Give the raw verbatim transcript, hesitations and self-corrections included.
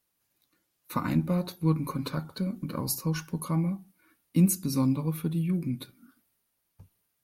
Vereinbart wurden Kontakte und Austauschprogramme, insbesondere für die Jugend.